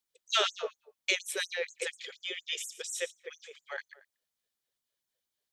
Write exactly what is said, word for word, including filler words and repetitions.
So it's a it's a community specifically for